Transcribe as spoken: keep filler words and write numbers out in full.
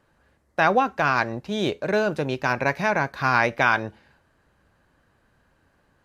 แต่ว่าการที่เริ่มจะมีการระแคะระคายกัน